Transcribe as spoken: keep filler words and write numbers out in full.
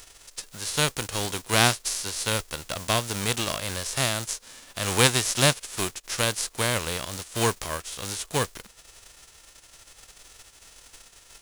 The serpent holder grasps the serpent above the middle in his hands, and with his left foot treads squarely on the foreparts of the scorpion.